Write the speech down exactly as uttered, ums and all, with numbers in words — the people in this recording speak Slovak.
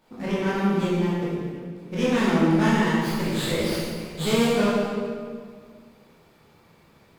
Rimanom jedna. Rimanom dvanásť tri šesť, že je to